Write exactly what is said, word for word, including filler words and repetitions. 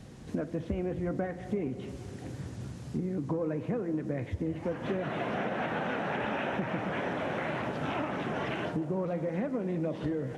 Not the same as you're backstage. You go like hell in the backstage, but uh, you go like a heaven in up here.